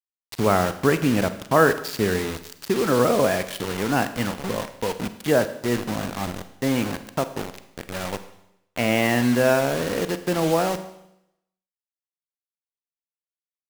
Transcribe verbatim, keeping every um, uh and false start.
to our Breaking It Apart series. Two in a row, actually. We're not in a row, but we just did one on The Thing a couple weeks ago. And uh, it had been a while